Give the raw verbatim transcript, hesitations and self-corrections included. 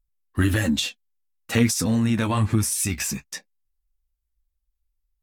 Revenge takes only the one who seeks it.